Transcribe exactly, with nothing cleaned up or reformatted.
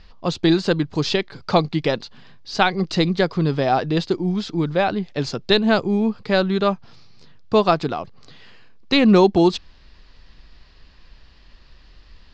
og spilles af mit projekt Kongigant. Sangen tænkte jeg kunne være næste uges Uundværlig, altså den her uge, kære lytter, på Radio Loud. Det er No Bullshit.